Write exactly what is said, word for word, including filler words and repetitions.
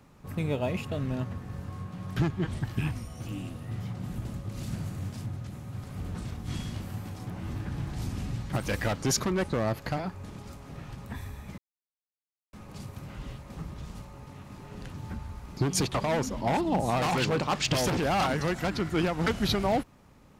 Klinge reicht dann mehr. Hat der gerade Disconnect oder A F K? Nutzt sich doch aus. Oh, Ach, ich wollte abstauben. Ja, ich wollte gerade schon so, ich wollte mich schon auf.